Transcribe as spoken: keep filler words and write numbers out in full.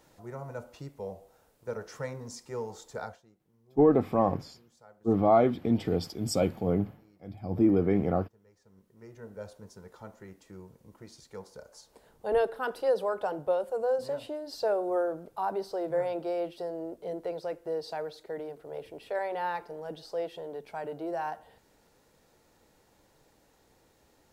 We don't have enough people that are trained in skills to actually... Tour de France, revived interest in cycling and healthy living in our... ...to make some major investments in the country to increase the skill sets. Well, I know CompTIA has worked on both of those yeah. issues, so we're obviously very engaged in, in things like the Cybersecurity Information Sharing Act and legislation to try to do that.